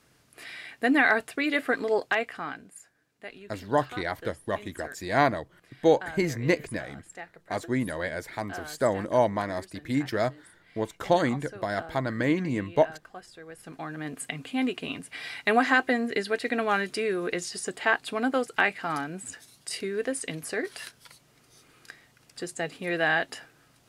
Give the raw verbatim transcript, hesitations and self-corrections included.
Then there are three different little icons that you as Rocky after Rocky Graziano. But uh, his nickname, as we know it as Hands uh, of Stone or Manos di Piedra, was coined also, by a Panamanian uh, box uh, cluster with some ornaments and candy canes. And what happens is what you're going to want to do is just attach one of those icons to this insert. Just adhere that